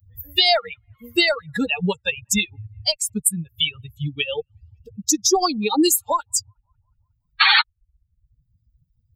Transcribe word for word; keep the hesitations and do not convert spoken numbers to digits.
very, very good at what they do. Experts in the field, if you will. To join me on this hunt.